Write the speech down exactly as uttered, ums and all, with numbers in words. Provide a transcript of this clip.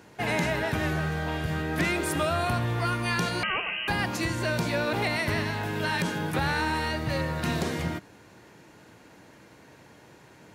Pink smoke flung out patches of your hair like fire.